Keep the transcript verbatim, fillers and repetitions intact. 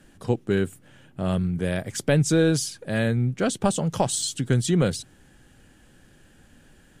cope with um, their expenses and just pass on costs to consumers.